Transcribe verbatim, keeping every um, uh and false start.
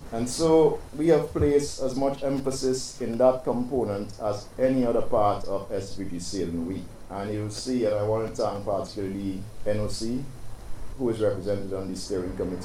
And so we have placed as much emphasis in that component as any other part of S V T Sailing Week. And you'll see, and I want to thank particularly N O C, who is represented on the steering committee,